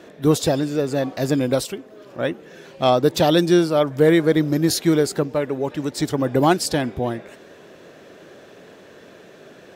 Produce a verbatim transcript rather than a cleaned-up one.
those challenges as an, as an industry, right? Uh, the challenges are very, very minuscule as compared to what you would see from a demand standpoint.